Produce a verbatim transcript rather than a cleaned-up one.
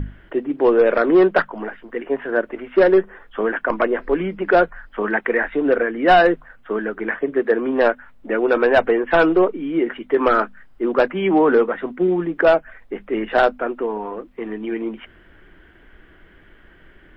este tipo de herramientas como las inteligencias artificiales sobre las campañas políticas, sobre la creación de realidades, sobre lo que la gente termina de alguna manera pensando, y el sistema educativo, la educación pública, este ya tanto en el nivel inicial